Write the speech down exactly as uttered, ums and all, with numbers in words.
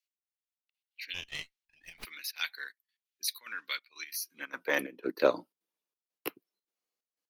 Trinity, an infamous hacker, is cornered by police in an abandoned hotel.